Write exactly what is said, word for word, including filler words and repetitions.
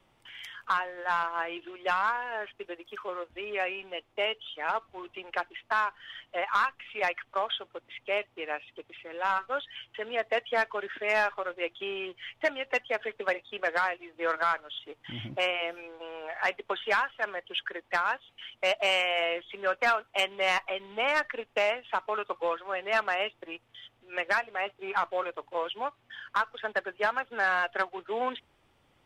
Αλλά η δουλειά στην παιδική χοροδία είναι τέτοια που την καθιστά ε, άξια εκπρόσωπο της Κέρκυρας και της Ελλάδος σε μια τέτοια κορυφαία χοροδιακή, σε μια τέτοια φεστιβαλική μεγάλη διοργάνωση. Mm-hmm. Ε, ε, εντυπωσιάσαμε τους κριτάς, ε, ε, σημειωτέων εννέα, εννέα κριτές από όλο τον κόσμο, εννέα μαέστροι, μεγάλοι μαέστροι από όλο τον κόσμο, άκουσαν τα παιδιά μας να τραγουδούν